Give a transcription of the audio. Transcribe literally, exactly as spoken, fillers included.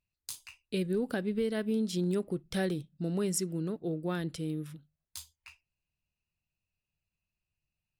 Ebiwuka bibeera bingi nnyo ku ttale mu mwezi guno ogwa Ntenvu.